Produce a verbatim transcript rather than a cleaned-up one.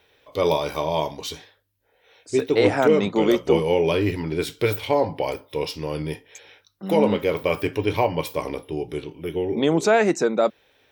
pelaa ihan aamusi. Vittu kun kömpelä niinku vittu... voi olla ihminen, jos peset hampaat tuossa noin, niin kolme mm. kertaa tipputin hammastahana tuubi. Niin, niin mutta sä ehdit sentään